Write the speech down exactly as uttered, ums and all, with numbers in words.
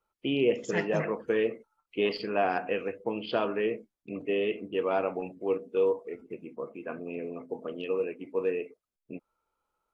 y Estrella Roffé, que es la el responsable de llevar a buen puerto este equipo. Aquí también hay unos compañeros del equipo de